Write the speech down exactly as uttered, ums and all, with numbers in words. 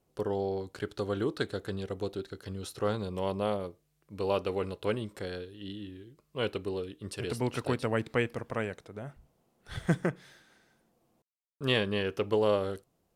про криптовалюты, как они работают, как они устроены, но она была довольно тоненькая, и ну, это было интересно. Это был читать. Какой-то white paper проекта, да? Не, не, это была